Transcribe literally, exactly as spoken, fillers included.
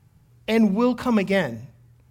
and will come again.